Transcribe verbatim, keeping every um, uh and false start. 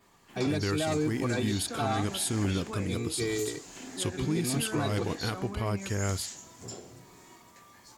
Hay una clave por ahí está en que so please subscribe on Apple Podcasts,